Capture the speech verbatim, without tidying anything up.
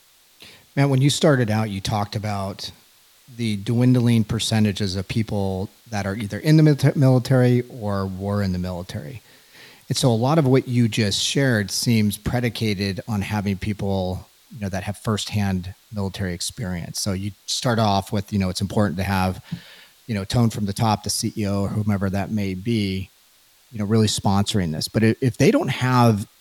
Matt, when you started out, you talked about the dwindling percentages of people that are either in the military or were in the military. And so a lot of what you just shared seems predicated on having people, you know, that have firsthand military experience. So you start off with, you know, it's important to have, you know, tone from the top, the C E O or whomever that may be, you know, really sponsoring this. But if they don't have